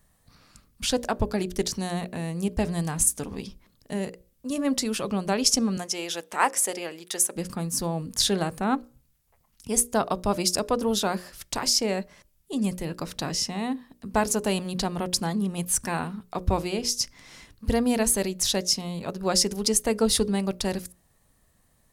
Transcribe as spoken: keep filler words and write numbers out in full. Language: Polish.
Przedapokaliptyczny, niepewny nastrój. Nie wiem, czy już oglądaliście, mam nadzieję, że tak. Serial liczy sobie w końcu trzy lata. Jest to opowieść o podróżach w czasie i nie tylko w czasie. Bardzo tajemnicza, mroczna niemiecka opowieść. Premiera serii trzeciej odbyła się dwudziestego siódmego czerwca